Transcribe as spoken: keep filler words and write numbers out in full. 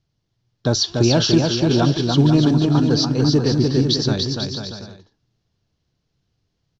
Das Fährschiff gelangt zunehmend an das Ende der Betriebszeit.